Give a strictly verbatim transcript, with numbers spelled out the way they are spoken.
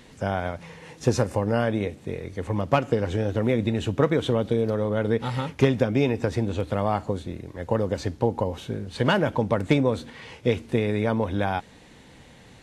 Está César Fornari, este, que forma parte de la Asociación de Astronomía, que tiene su propio observatorio en Oro Verde, Ajá. que él también está haciendo esos trabajos, y me acuerdo que hace pocas semanas compartimos, este, digamos, la...